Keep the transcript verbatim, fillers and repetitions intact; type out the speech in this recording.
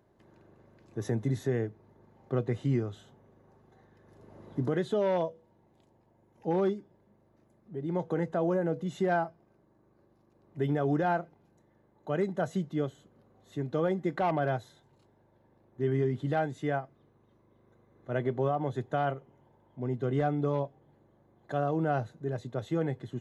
de sentirse protegidos. Y por eso hoy venimos con esta buena noticia de inaugurar cuarenta sitios, ciento veinte cámaras de videovigilancia para que podamos estar monitoreando cada una de las situaciones que, su